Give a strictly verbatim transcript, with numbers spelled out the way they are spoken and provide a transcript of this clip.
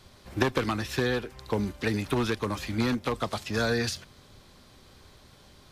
de permanecer con plenitud de conocimiento, capacidades